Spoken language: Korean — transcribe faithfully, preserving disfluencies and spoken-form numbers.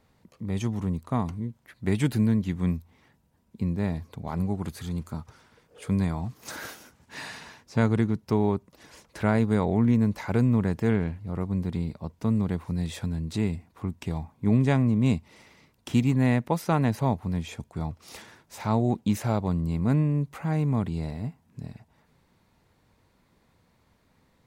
매주 부르니까 매주 듣는 기분인데 또 완곡으로 들으니까 좋네요. 자, 그리고 또 드라이브에 어울리는 다른 노래들 여러분들이 어떤 노래 보내주셨는지 볼게요. 용장님이 기린의 버스 안에서 보내주셨고요. 사오이사 번님은 프라이머리의 네.